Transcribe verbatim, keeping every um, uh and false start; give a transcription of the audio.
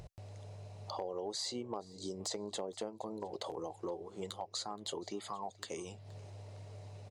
何老師問現正在將軍澳淘樂路勸學生早啲返屋企